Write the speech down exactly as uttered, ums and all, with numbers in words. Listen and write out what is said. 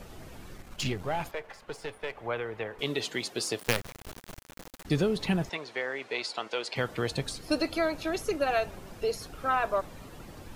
geographic specific, whether they're industry specific. Do those kind of things vary based on those characteristics? So the characteristics that I describe are